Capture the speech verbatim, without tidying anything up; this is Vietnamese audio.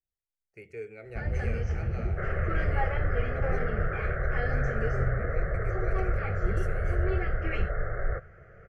thị trường âm nhạc bây giờ khá là